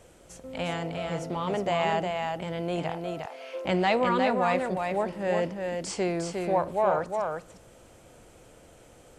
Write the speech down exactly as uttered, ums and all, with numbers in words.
and, and his mom and dad, dad and Anita. And, Anita. and they were and on, they their, were on their way from Fort Hood, Hood to, to Fort Worth. Fort Worth